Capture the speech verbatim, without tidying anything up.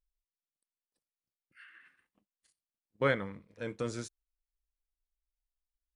Bueno, entonces